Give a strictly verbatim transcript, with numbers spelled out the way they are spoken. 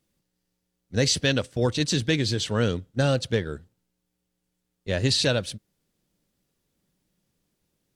They spend a fortune. It's as big as this room. No, it's bigger. Yeah, his setup's